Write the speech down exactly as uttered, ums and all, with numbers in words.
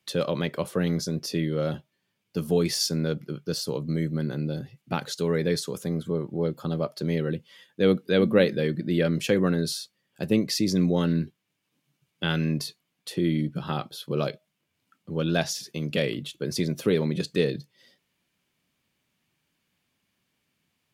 to make offerings and to uh, the voice and the, the the sort of movement and the backstory, those sort of things were, were kind of up to me, really. They were they were great though. The um, showrunners, I think season one and two perhaps were like were less engaged, but in season three, when we just did,